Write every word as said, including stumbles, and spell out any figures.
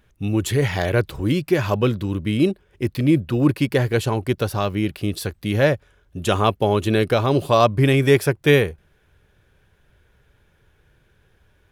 مجھے حیرت ہوئی کہ ہبل دوربین اتنی دور کی کہکشاؤں کی تصاویر کھینچ سکتی ہے جہاں پہنچنے کا ہم خواب بھی نہیں دیکھ سکتے!